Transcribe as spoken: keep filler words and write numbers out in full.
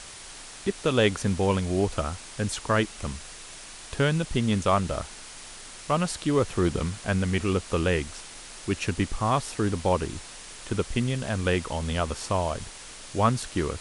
Dip the legs in boiling water and scrape them. Turn the pinions under. Run a skewer through them and the middle of the legs, which should be passed through the body, to the pinion and leg on the other side. One skewer